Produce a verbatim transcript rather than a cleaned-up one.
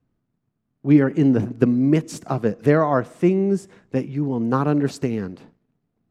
We are in the, the midst of it. There are things that you will not understand.